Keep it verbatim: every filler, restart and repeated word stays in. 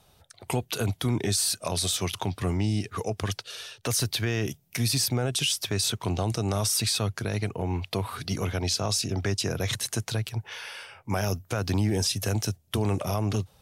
Klopt, en toen is als een soort compromis geopperd dat ze twee crisismanagers, twee secondanten naast zich zou krijgen om toch die organisatie een beetje recht te trekken. Maar ja, bij de nieuwe incidenten tonen aan dat